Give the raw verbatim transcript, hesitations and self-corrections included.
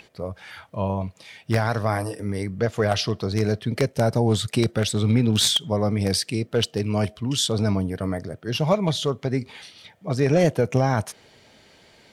A, a járvány még befolyásolta az életünket, tehát ahhoz képest, az a mínusz valamihez képest egy nagy plusz, az nem annyira meglepő. És a harmadszor pedig azért lehetett látni,